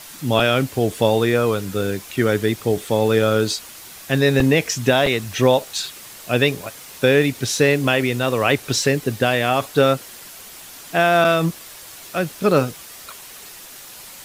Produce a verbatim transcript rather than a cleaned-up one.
my own portfolio and the Q A V portfolios. And then the next day it dropped, I think, like thirty percent, maybe another eight percent the day after. Um, I've got a